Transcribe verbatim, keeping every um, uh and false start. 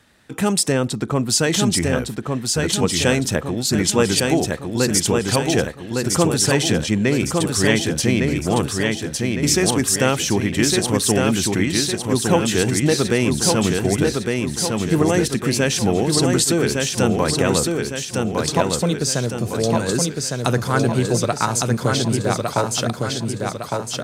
It comes down to the conversations you have. That's what Shane tackles in his latest book, Let's Talk Culture. The conversations you need to create the team you want. He says with staff shortages across all industries, your culture has never been so important. He relates to Chris Ashmore some research done by Gallup. The top twenty percent of performers are the kind of people that are asking questions about culture.